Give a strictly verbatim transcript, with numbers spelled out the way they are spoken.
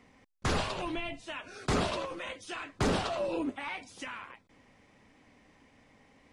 Boom, headshot! Boom, headshot! Boom, headshot!